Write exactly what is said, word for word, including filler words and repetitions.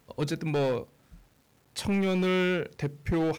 어쨌든 뭐 청년을 대표하는